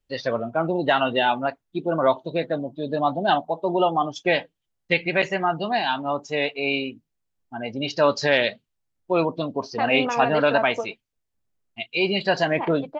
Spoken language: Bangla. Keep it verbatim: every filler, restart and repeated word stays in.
চেষ্টা করলাম, কারণ তুমি জানো যে আমরা কি পরিমাণ রক্ত খেয়ে একটা মুক্তিযুদ্ধের মাধ্যমে আমরা কতগুলো মানুষকে স্যাক্রিফাইসের মাধ্যমে আমরা হচ্ছে এই মানে জিনিসটা হচ্ছে পরিবর্তন করছি, মানে এই স্বাধীন বাংলাদেশ স্বাধীনতাটা লাভ পাইছি। করছে। হ্যাঁ, এই জিনিসটা হচ্ছে আমি হ্যাঁ একটু এটা